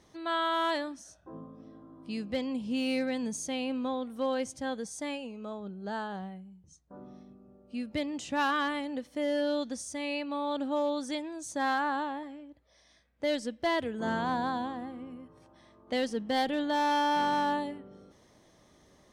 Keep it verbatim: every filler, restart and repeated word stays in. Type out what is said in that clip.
miles. If you've been hearing the same old voice tell the same old lies, if you've been trying to fill the same old holes inside, there's a better life, there's a better life.